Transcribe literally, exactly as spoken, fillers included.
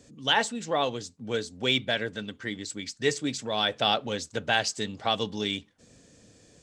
last week's Raw was, was way better than the previous weeks. This week's Raw, I thought, was the best in probably